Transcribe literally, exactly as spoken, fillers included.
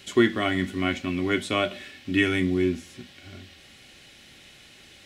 sweep rowing information on the website dealing with